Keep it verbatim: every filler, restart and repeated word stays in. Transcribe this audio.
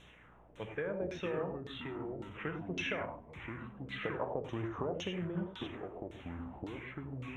But there they saw crystal sharp that offered refreshing meals